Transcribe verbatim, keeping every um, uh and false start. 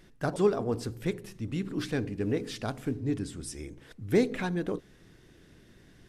Das soll aber uns Effekt, die Bibelausstellung, die demnächst stattfindet, nicht so sehen. Wer kann mir dort